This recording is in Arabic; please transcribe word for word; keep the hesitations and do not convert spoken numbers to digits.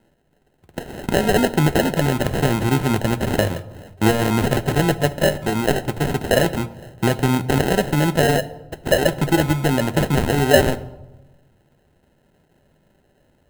لا لا نفس المسألة مثلا الأحسان ظروف مثلا أسهلة ومش هتتكلم حتى بأن أنا تكون التآتي، لكن أنا عارف إن أنت تألفت كتيرة جدا لما تسمع الثاني ذلك